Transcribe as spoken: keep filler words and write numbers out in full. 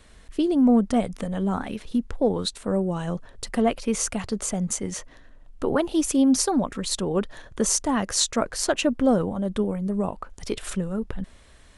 Feeling more dead than alive, he paused for a while to collect his scattered senses, but when he seemed somewhat restored, the stag struck such a blow on a door in the rock that it flew open.